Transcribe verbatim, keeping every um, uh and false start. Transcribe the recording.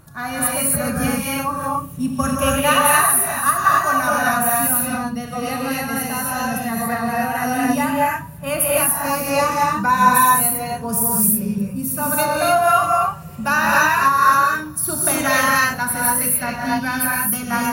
a este proyecto y porque gracias a la colaboración del Gobierno del Estado de nuestra gobernadora Lilia, esta feria va a ser posible y sobre todo va a superar las expectativas de la